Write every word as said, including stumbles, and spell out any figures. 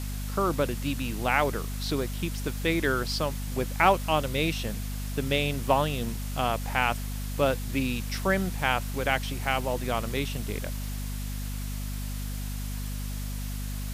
per but a dB louder, so it keeps the fader some without automation, the main volume uh, path, but the trim path would actually have all the automation data.